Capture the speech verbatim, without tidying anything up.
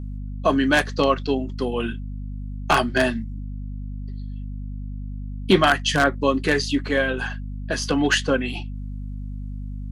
ami megtartónktól. Amen. Imádságban kezdjük el ezt a mostani